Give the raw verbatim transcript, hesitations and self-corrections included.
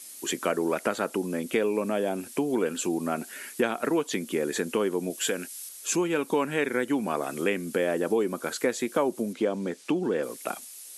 Kadulla tasatunneen kellonajan, tuulen suunnan ja ruotsinkielisen toivomuksen: suojelkoon Herra Jumalan lempeä ja voimakas käsi kaupunkiamme tulelta.